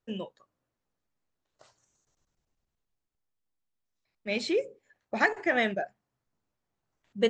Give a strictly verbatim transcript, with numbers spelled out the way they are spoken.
النقطة. ماشي. وحاجة كمان بقى،